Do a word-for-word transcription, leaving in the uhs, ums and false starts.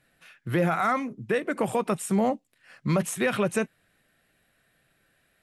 והעם די בכוחות עצמו מצליח לצאת